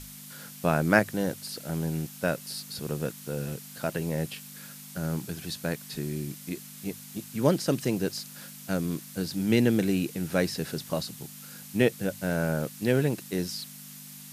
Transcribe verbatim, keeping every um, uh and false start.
via magnets. I mean, that's sort of at the cutting edge um, with respect to, you, you, you want something that's um, as minimally invasive as possible. Ne uh, Neuralink is